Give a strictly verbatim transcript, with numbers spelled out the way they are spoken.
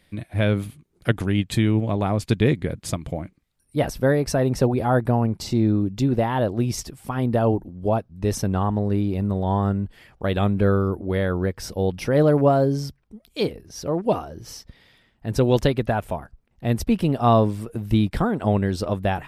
have agreed to allow us to dig at some point. Yes, very exciting. So we are going to do that, at least find out what this anomaly in the lawn right under where Rick's old trailer was, is, or was. And so we'll take it that far. And speaking of the current owners of that